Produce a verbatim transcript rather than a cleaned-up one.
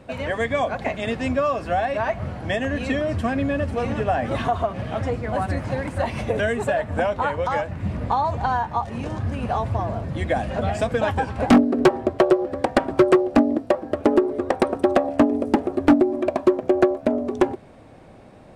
Here we go. Okay. Anything goes, right? Right. Minute or you, two, twenty minutes, what you, would you like? I'll take your Let's water. Let's do thirty seconds. thirty seconds, okay, I'll, we're good. I'll, uh, I'll, you lead, I'll follow. You got it. Okay. Something like this.